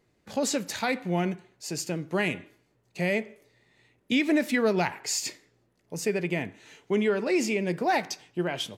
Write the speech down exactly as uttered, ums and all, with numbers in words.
Impulsive type one system brain, okay? Even if you're relaxed, I'll say that again. When you're lazy and neglect your rational